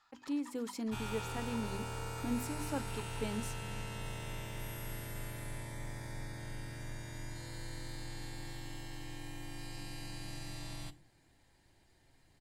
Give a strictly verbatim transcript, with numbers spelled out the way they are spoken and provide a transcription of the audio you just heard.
गुवाहाटी जौसिन बिजिरसालिनि मोनसे सर्किट बेन्च